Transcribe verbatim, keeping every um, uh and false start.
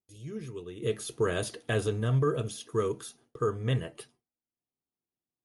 It is usually expressed as a number of strokes per minute.